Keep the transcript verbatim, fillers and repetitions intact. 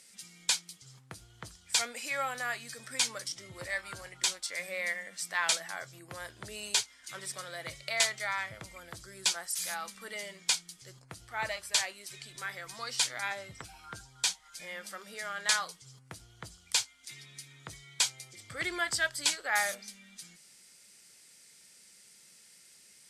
From here on out, you can pretty much do whatever you want to do with your hair, style it however you want. Me, I'm just going to let it air dry. I'm going to grease my scalp, put in the products that I use to keep my hair moisturized. And from here on out, it's pretty much up to you guys.